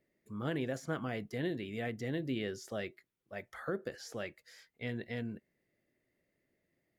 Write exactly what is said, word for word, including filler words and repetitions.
money. That's not my identity. The identity is like, like purpose, like, and, and